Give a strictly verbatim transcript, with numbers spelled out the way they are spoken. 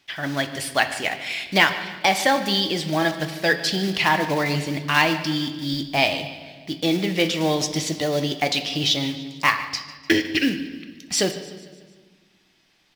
term like dyslexia. Now, S L D is one of the thirteen categories in I D E A, the Individuals Disability Education Act. So